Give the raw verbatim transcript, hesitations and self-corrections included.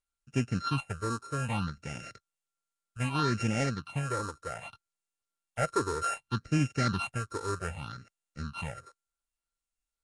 They consist of one kingdom of God. The origin out of the kingdom of God. After this, it pleased God to speak to Abraham and said,